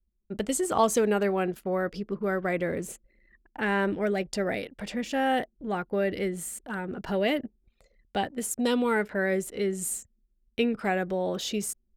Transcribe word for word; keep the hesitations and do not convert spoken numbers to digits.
But this is also another one for people who are writers um, or like to write. Patricia Lockwood is um, a poet, but this memoir of hers is incredible. She's